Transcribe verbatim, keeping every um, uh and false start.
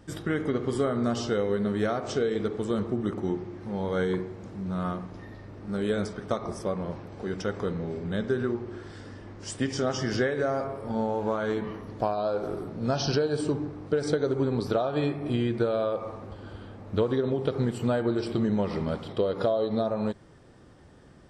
Isto priliku da pozovem naše ovaj, navijače i da pozovem publiku ovaj, na, na jedan spektakl stvarno koji očekujemo u nedelju. Što se tiče naših želja, ovaj, pa naše želje su pre svega da budemo zdravi i da, da odigramo utakmicu najbolje što mi možemo. Eto, to je kao i naravno